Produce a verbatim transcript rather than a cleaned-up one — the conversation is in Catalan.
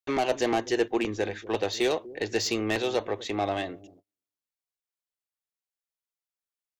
L'emmagatzematge de purins de l'explotació és de cinc mesos aproximadament.